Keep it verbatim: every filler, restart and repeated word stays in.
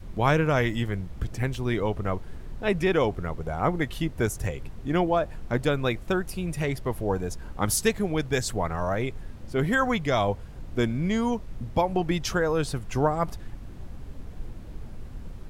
Why did I even potentially open up? I did open up with that. I'm going to keep this take. You know what? I've done like thirteen takes before this. I'm sticking with this one, all right? So here we go. The new Bumblebee trailers have dropped.